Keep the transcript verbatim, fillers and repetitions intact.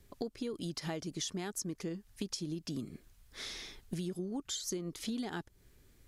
opioidhaltige Schmerzmittel wie Tilidin. Wie Ruth sind viele Ab